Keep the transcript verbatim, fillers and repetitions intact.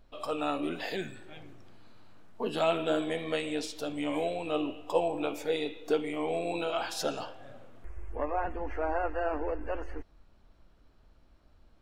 رزقنا بالحلم واجعلنا ممن يستمعون القول فيتبعون أحسنه. وبعد فهذا هو الدرس